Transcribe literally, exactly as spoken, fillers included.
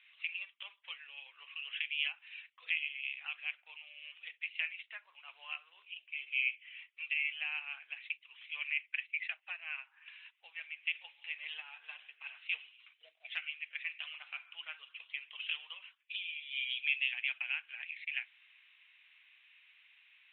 cimientos, pues lo, lo suyo sería eh, hablar con un especialista, con un abogado y que eh, dé la, las instrucciones precisas para, obviamente, obtener la, la reparación. O sea, a mí me presentan una factura de ochocientos euros y me negaría a pagarla. Y si la